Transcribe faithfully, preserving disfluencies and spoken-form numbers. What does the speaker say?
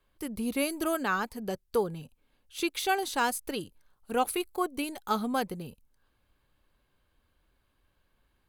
Dhirendranath દત્તોને, શિક્ષણશાસ્ત્રી રફીકુદ્દીન અહમદને.